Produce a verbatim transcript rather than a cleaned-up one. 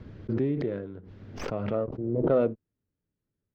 Değil yani. Sahra ne kadar